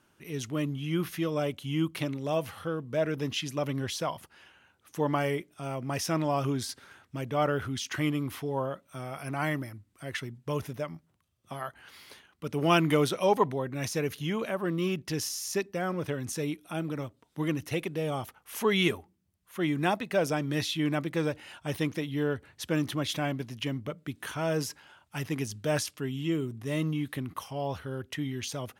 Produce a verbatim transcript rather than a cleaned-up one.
is when you feel like you can love her better than she's loving herself. For my uh, my son-in-law, who's my daughter, who's training for uh, an Ironman, actually both of them are, but the one goes overboard. And I said, if you ever need to sit down with her and say, I'm gonna, we're gonna take a day off for you, for you, not because I miss you, not because I, I think that you're spending too much time at the gym, but because I think it's best for you, then you can call her to yourself